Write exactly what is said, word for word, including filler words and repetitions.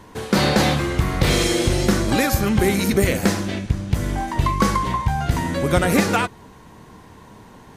Listen, baby, we're gonna hit that.